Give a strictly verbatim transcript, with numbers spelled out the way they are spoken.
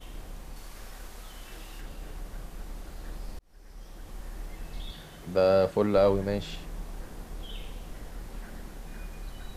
ده فل قوي، ماشي.